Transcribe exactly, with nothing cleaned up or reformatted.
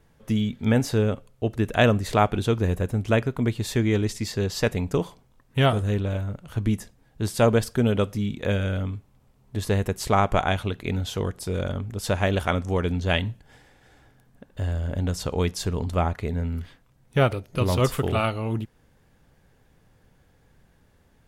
Die mensen op dit eiland, die slapen dus ook de hele tijd. En het lijkt ook een beetje een surrealistische setting, toch? Ja. Dat hele gebied. Dus het zou best kunnen dat die uh, dus de hele tijd slapen eigenlijk in een soort... Uh, dat ze heilig aan het worden zijn. Uh, en dat ze ooit zullen ontwaken in een... Ja, dat, dat zou ook verklaren hoe die...